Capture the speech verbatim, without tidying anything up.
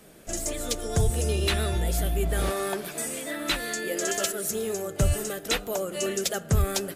Preciso tua opinião nessa vida anda. E eu não tô sozinho, eu tô com minha tropa, orgulho da banda.